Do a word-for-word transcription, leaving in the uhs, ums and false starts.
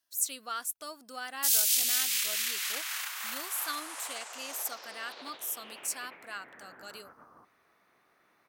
श्रीवास्तवद्वारा रचना गरिएको यो साउन्डट्र्याकले सकारात्मक समीक्षा प्राप्त गर्यो।